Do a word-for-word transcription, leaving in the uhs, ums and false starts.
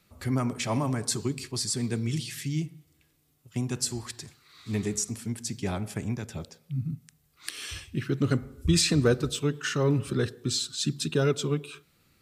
Können wir, schauen wir mal zurück, was sich so in der Milchvieh-Rinderzucht in den letzten fünfzig Jahren verändert hat. Ich würde noch ein bisschen weiter zurückschauen, vielleicht bis siebzig Jahre zurück.